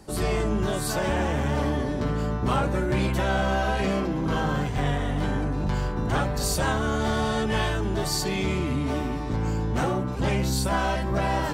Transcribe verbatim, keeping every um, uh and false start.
In the sand, margarita in my hand, got the sun and the sea, no place I'd rather